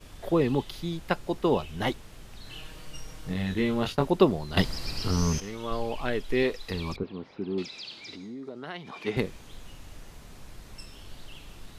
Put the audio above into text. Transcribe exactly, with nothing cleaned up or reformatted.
声も聞いたことはない。えー、電話したこともない。うん、電話をあえて、えー、私もする理由がないので、